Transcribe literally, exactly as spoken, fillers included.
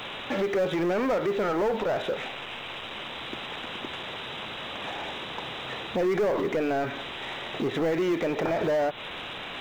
because remember these are low pressure. There you go. You can uh, it's ready. You can connect the